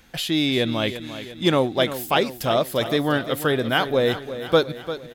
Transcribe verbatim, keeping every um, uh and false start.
and like you know like fight tough, like they weren't afraid in that way, but